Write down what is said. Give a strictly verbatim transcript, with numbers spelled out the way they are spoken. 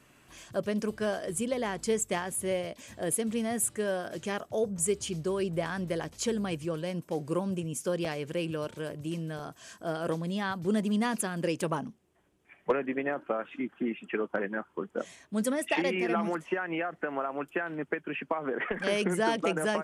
pentru că zilele acestea se, se împlinesc chiar optzeci și doi de ani de la cel mai violent pogrom din istoria evreilor din România. Bună dimineața, Andrei Ciobanu! Bună dimineața și ție și celor care ne ascultă. Mulțumesc tare, și tare la mult. mulți ani, iartă-mă, la mulți ani Petru și Pavel. Exact, exact.